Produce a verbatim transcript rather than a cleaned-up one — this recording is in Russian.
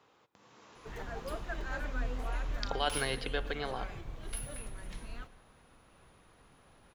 Ладно, я тебя поняла.